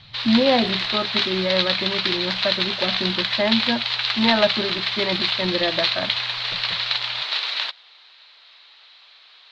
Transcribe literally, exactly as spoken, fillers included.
Né ai discorsi che gli aveva tenuti in uno stato di quasi incoscienza, né alla sua riduzione di scendere a Dakar.